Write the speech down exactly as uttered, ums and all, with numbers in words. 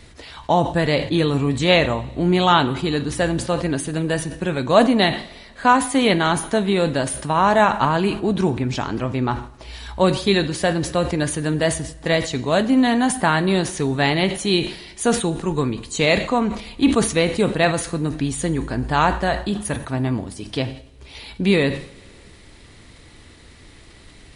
Opere Il Ruggiero u Milanu hiljadu sedamsto sedamdeset prve. godine Hasse je nastavio da stvara, ali u drugim žanrovima. Od hiljadu sedamsto sedamdeset treće. godine nastanio se u Veneciji sa suprugom i kćerkom i posvetio prevashodno pisanju kantata i crkvene muzike. Bio je